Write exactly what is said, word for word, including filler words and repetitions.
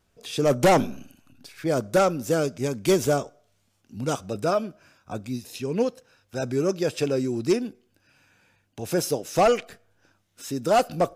של הדם, לפי הדם, זה הגזע מונח בדם, הציונות והביולוגיה של היהודים, פרופסור פלק, סדרת